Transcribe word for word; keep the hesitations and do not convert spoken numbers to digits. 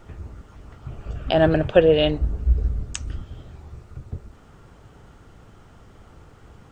And I'm going to put it in